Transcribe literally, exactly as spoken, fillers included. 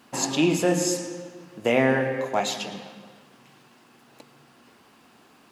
Ask Jesus their question.